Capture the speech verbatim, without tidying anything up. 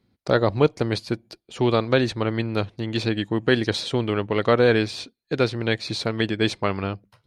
Ta jagab mõtlemist, et suudan välismaale minna ning isegi kui Belgiasse suundumine pole karjääris edasiminek, siis saan veidi teist maailma näha.